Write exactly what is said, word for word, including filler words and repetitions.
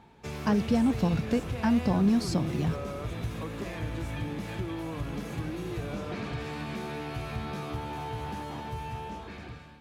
Al pianoforte Antonio Soria.